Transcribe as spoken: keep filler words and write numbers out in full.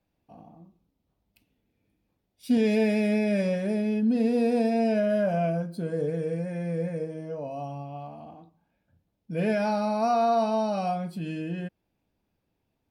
啊，熄灭罪恶，亮起